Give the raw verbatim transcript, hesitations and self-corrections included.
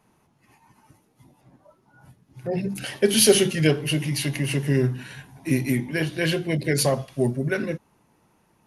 Mhm. Et tu sais ce qui, ce qui, ce qui, ce que, et, et les, les gens pourraient prendre ça pour un problème, mais